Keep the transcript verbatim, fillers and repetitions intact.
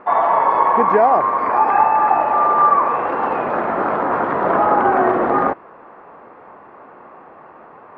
Good job.